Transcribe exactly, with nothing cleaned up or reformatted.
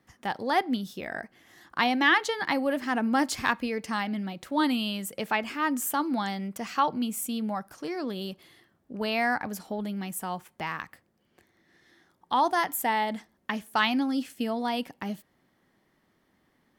that led me here. I imagine I would have had a much happier time in my twenties if I'd had someone to help me see more clearly where I was holding myself back. All that said, I finally feel like I've